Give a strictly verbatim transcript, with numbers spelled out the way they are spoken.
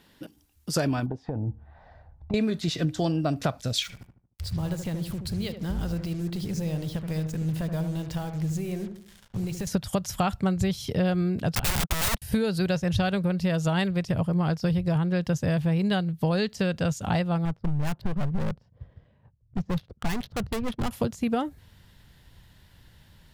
sei mal ein bisschen demütig im Ton, dann klappt das schon. Zumal das ja nicht funktioniert, ne? Also demütig ist er ja nicht, haben wir jetzt in den vergangenen Tagen gesehen. Und nichtsdestotrotz fragt man sich, ähm, also für Söders Entscheidung könnte ja sein, wird ja auch immer als solche gehandelt, dass er verhindern wollte, dass Aiwanger zum Märtyrer wird. Ist das rein strategisch nachvollziehbar?